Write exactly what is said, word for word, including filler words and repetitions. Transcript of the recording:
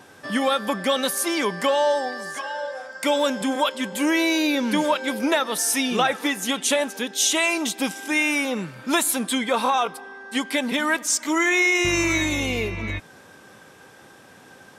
You ever gonna see your goals? Go and do what you dream, do what you've never seen. Life is your chance to change the theme. Listen to your heart, you can hear it scream.